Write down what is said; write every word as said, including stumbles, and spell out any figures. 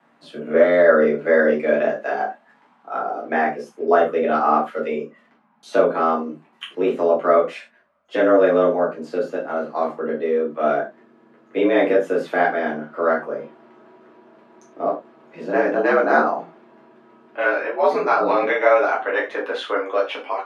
It's very, very good at that. Uh, Mac is likely going to opt for the SOCOM lethal approach. Generally a little more consistent, not as awkward to do, but B-Man gets this Fat Man correctly. Oh, he doesn't have it now. Uh, it wasn't that long ago that I predicted the swim glitch apocalypse.